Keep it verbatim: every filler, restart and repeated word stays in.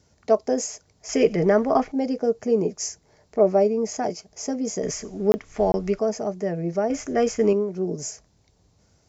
Doctors said the number of medical clinics providing such services would fall because of the revised licensing rules.